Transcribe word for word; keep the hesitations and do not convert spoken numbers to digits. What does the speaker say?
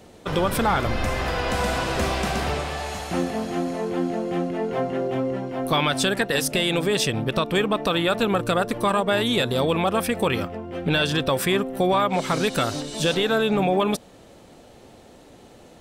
الدول في العالم. قامت شركة إس كي إنوفيشن بتطوير بطاريات المركبات الكهربائية لأول مرة في كوريا من أجل توفير قوى محركة جديدة للنمو المستقبلي.